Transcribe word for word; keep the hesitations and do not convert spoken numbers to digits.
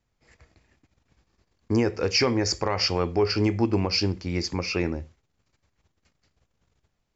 Нет, о чем я спрашиваю? Больше не буду машинки есть машины.